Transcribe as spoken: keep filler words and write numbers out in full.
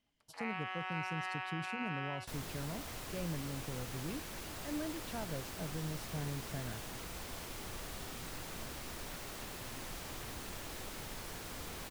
of the Brookings Institution and the Wall Street Journal, Damon Winkle of the Week, and Linda Chavez of the Miss Learning Center.